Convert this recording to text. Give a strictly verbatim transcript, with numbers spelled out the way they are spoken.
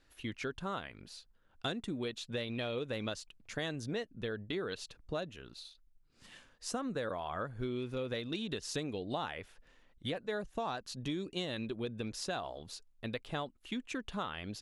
future times, unto which they know they must transmit their dearest pledges. Some there are who, though they lead a single life, yet their thoughts do end with themselves, and account future times